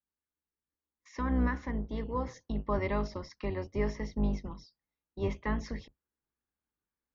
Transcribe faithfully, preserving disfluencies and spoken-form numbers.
Son más antiguos y poderosos que los dioses mismos, y están sujetos